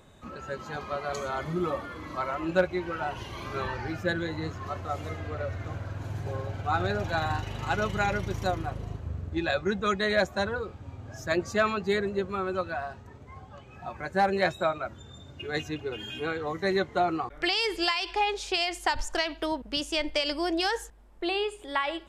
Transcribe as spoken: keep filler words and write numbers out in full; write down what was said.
సంక్షేమ పదాల అడుగులో వారందరికీ కూడా రీసర్వే చేసి మొత్తం అందరికీ కూడా వస్తాం. మా మీద ఒక ఆరోపణ ఆరోపిస్తూ ఉన్నారు, వీళ్ళు అభివృద్ధి ఒకటే చేస్తారు, సంక్షేమం చేయరని చెప్పి మా మీద ఒక ప్రచారం చేస్తూ ఉన్నారు వైసీపీ వాళ్ళు. మేము ఒకటే చెప్తా ఉన్నాం. Please like and share, subscribe to BCN Telugu news. Please like,